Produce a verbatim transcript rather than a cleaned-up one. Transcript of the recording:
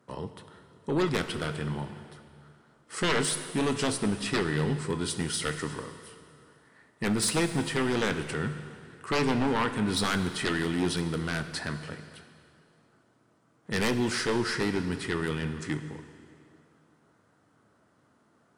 But we'll get to that in a moment. First, you'll adjust the material for this new stretch of road. In the Slate Material Editor, create a new arc and design material using the matte template. Enable Show Shaded Material in Viewport.